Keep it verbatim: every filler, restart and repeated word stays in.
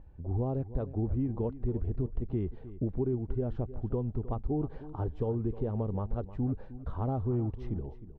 গুহার একটা গভীর গর্তের ভেতর থেকে উপরে উঠে আসা ফুটন্ত পাথর আর জল দেখে আমার মাথার চুল খাড়া হয়ে উঠছিল।